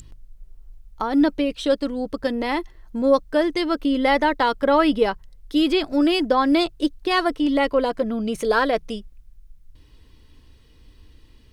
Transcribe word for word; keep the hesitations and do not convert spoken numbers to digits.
अनअपेक्षत रूप कन्नै मुवक्कल ते वकीलै दा टाकरा होई गेआ की जे उ'नें दौनें इक्कै वकीलै कोला कनूनी सलाह् लैती।